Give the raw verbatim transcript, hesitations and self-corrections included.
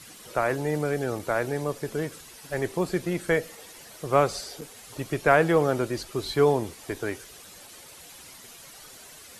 Teilnehmerinnen und Teilnehmer betrifft, eine positive, was die Beteiligung an der Diskussion betrifft.